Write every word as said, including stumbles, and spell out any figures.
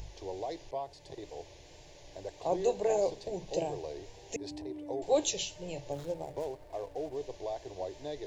А доброе утро. Ты хочешь мне пожелать?